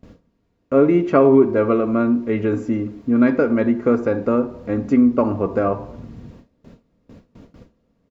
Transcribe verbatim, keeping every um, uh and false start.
Early Childhood Development Agency United Medicare Centre and Jin Dong Hotel